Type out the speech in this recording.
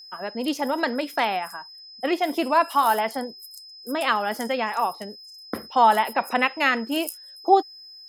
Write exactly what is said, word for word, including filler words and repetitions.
แบบนี้ดิฉันว่ามันไม่แฟร์ค่ะแล้วดิฉันคิดว่าพอแล้วฉันไม่เอาแล้วฉันจะย้ายออกฉันพอแล้วกับพนักงานที่พูด